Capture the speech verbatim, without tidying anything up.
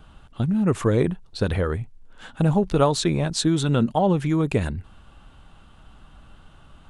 "I'm not afraid," said Harry, "and I hope that I'll see Aunt Susan and all of you again."